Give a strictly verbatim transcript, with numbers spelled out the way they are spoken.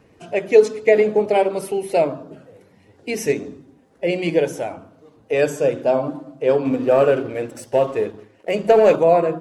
Aqueles que querem encontrar uma solução. E sim, a imigração. Esse, então, é o melhor argumento que se pode ter. Então agora